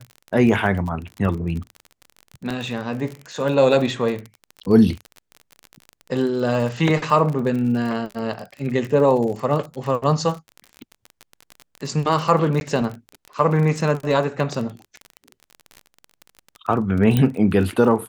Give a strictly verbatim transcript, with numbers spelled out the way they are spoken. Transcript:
اي حاجه يا معلم، يلا بينا. ماشي، يعني هديك سؤال لولبي شوية. قول لي. ال- في حرب بين آه، إنجلترا وفرن- وفرنسا، اسمها حرب المئة سنة. حرب المئة سنة دي قعدت كام سنة؟ حرب بين انجلترا